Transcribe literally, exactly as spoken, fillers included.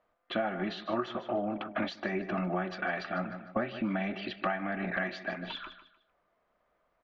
Jarvis also owned and stayed on White's Island, where he made his primary residence.